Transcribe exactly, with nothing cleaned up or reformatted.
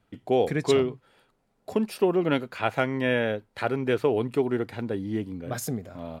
있고 그렇죠. 그걸 컨트롤을 그러니까 가상의 다른 데서 원격으로 이렇게 한다 이 얘기인가요? 맞습니다. 아.